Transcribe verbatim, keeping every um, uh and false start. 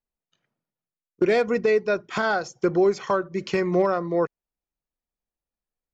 With every day that passed, the boy's heart became more and more